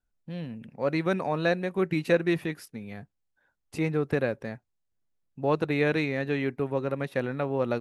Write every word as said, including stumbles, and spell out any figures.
हम्म और even online में कोई टीचर भी फिक्स नहीं है, चेंज होते रहते हैं। बहुत रेयर ही है जो यूट्यूब वगैरह में चैनल है वो अलग